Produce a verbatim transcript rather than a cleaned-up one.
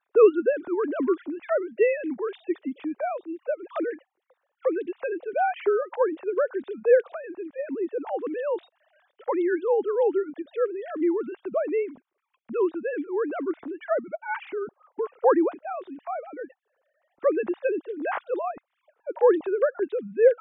Those of them who were numbered from the tribe of Dan were sixty-two thousand seven hundred. From the descendants of Asher, according to the records of their clans and families, and all the males twenty years old or older who could serve in the army were listed by name. Those of them who were numbered from the tribe of Asher were forty-one thousand five hundred. From the descendants of Naphtali, according to the records of their